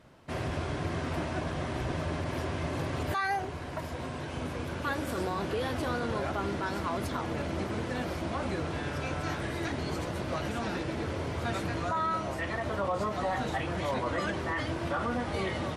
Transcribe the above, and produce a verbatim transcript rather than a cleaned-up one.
搬搬什么？不要叫那么搬搬，好吵。搬。